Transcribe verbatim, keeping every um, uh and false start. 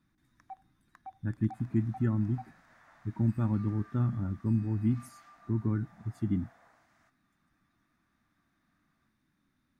La critique est dithyrambique et compare Dorota à Gombrowicz, Gogol et Céline.